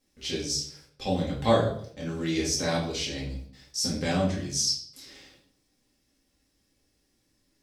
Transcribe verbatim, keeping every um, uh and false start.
which is pulling apart and reestablishing some boundaries.